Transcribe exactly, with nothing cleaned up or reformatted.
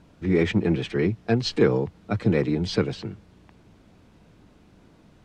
aviation industry and still a Canadian citizen.